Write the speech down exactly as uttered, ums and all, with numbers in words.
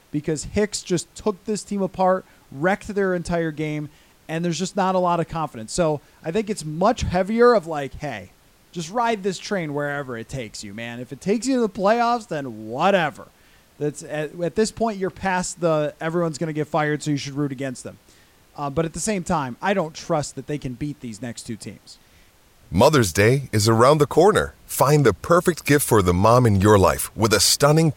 because Hicks just took this team apart, wrecked their entire game, and there's just not a lot of confidence. So I think it's much heavier of like, hey, just ride this train wherever it takes you, man. If it takes you to the playoffs, then whatever. That's at, at this point, you're past the everyone's going to get fired, so you should root against them. Uh, but at the same time, I don't trust that they can beat these next two teams. Mother's Day is around the corner. Find the perfect gift for the mom in your life with a stunning